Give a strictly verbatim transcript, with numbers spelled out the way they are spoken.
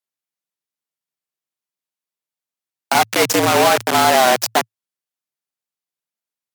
My wife and I are expecting